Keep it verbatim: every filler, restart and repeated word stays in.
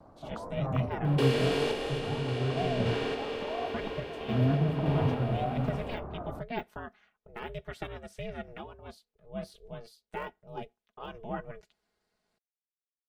It's just they, they have a pretty good team, unfortunately, because again, people forget for ninety percent of the season, no one was was was that like on board with